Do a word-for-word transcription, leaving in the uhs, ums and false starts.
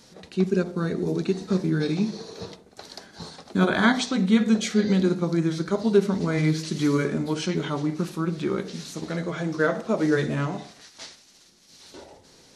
to keep it upright while we get the puppy ready. Now to actually give the treatment to the puppy, there's a couple different ways to do it, and we'll show you how we prefer to do it. So we're going to go ahead and grab the puppy right now.